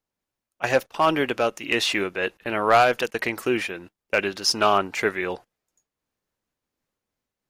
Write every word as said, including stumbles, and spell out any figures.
I have pondered about the issue a bit and arrived at the conclusion that it is non-trivial.